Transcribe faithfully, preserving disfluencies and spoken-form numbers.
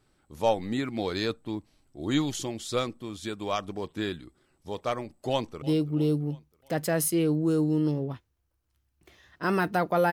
Valmir Moreto, Wilson Santos e Eduardo Botelho votaram contra. Egwuregwu kachasị ewu ewu n'ụwa. Amatakwala